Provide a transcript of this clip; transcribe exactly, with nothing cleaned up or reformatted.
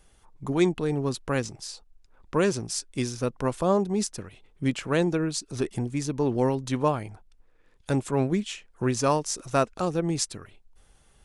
Gwynplaine was presence. Presence is that profound mystery which renders the invisible world divine, and from which results that other mystery.